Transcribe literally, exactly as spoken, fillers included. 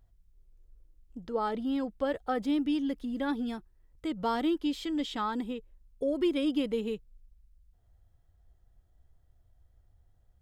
दोआरियें उप्पर अजें बी लकीरां हियां ते बाह्‌रें किश नशान हे, ओह् बी रेही गेदे हे।